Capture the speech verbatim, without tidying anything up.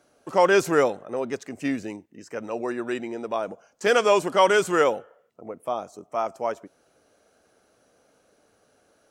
were called Israel. I know it gets confusing. You just got to know where you're reading in the Bible. Ten of those were called Israel. I went five, so five twice.